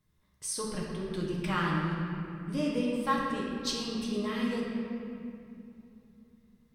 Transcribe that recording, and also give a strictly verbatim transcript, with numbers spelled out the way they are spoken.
soprattutto di cani. Vede infatti centinaia